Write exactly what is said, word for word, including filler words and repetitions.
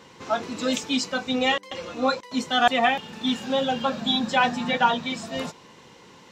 और जो इसकी स्टफिंग है वो इस तरह से है कि इसमें लगभग तीन चार चीज़ें डाल के इससे